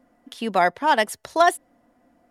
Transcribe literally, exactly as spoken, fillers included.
Q-Bar products plus